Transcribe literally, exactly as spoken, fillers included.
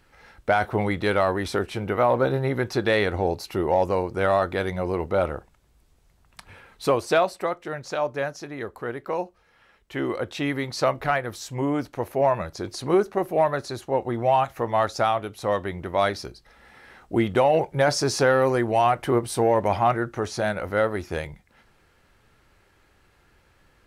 back when we did our research and development, and even today it holds true, although they are getting a little better. So cell structure and cell density are critical to achieving some kind of smooth performance. And smooth performance is what we want from our sound absorbing devices. We don't necessarily want to absorb one hundred percent of everything.